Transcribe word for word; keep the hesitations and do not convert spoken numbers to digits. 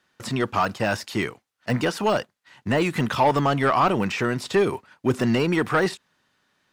in your podcast queue. And guess what? Now you can call them on your auto insurance too with the Name Your Price